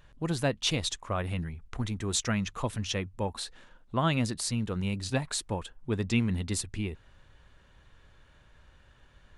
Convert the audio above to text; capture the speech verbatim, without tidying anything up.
"What is that chest?" cried Henry, pointing to a strange coffin-shaped box, lying as it seemed on the exact spot where the demon had disappeared.